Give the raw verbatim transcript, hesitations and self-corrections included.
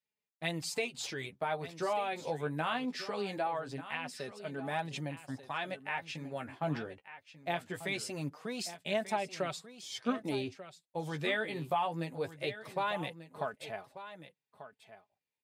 and State Street by withdrawing Street over nine trillion dollars in assets under management from Climate Action one hundred after facing increased antitrust scrutiny over their involvement with a climate cartel.